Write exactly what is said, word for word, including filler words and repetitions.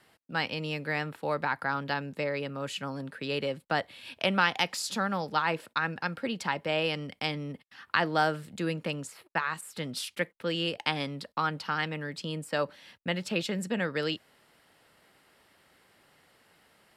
my Enneagram four background, I'm very emotional and creative, but in my external life, I'm I'm pretty type A, and and I love doing things fast and strictly and on time and routine. So meditation's been a really